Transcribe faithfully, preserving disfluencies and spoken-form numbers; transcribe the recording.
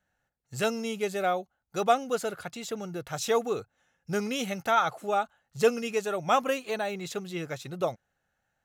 जोंनि गेजेराव गोबां बोसोर खाथि सोमोन्दो थासेयावबो नोंनि हेंथा आखुआ जोंनि गेजेराव माब्रै एना-एनि सोमजिहोगासिनो दं?